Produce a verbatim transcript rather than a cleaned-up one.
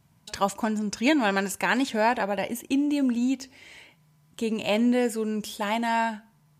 drauf konzentrieren, weil man es gar nicht hört, aber da ist in dem Lied gegen Ende so ein kleiner